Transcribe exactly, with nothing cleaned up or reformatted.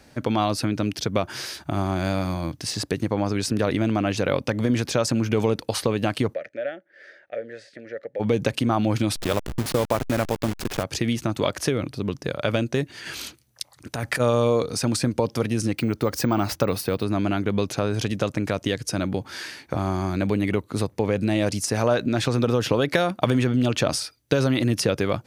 Pomáhal jsem jim tam třeba, uh, ty si zpětně pamatuju, že jsem dělal event manažer, jo, tak vím, že třeba si můžu dovolit oslovit nějakého partnera a vím, že se s tím můžu jako pobavit, taky má možnosti, ale pokud se toho partnera potom chci třeba přivízt na tu akci, no, to byly ty eventy, tak uh, se musím potvrdit s někým, kdo tu akci má na starost, jo? To znamená, kdo byl třeba ředitel tenkrát té akce nebo, uh, nebo někdo zodpovědný a říct si, hele, našel jsem tady toho člověka a vím, že by měl čas. To je za mě iniciativa.